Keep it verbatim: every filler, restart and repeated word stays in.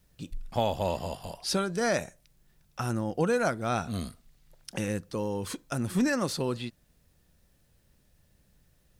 はあはあはあ、それであの俺らが、うん、えーと、あの船の掃除